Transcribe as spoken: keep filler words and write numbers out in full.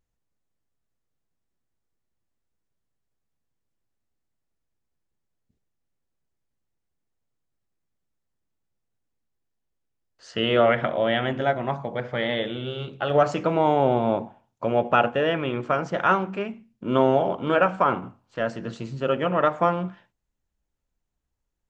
Sí, obvia- obviamente la conozco, pues fue el- algo así como, como parte de mi infancia, aunque no, no era fan. O sea, si te soy sincero, yo no era fan.